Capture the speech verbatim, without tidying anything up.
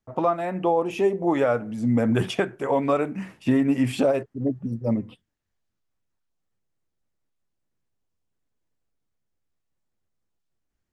Yapılan en doğru şey bu yani bizim memlekette. Onların şeyini ifşa etmek, izlemek.